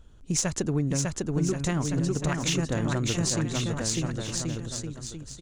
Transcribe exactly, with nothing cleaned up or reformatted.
He sat at the window, he sat at the window, looked out into the black shadows under the sea.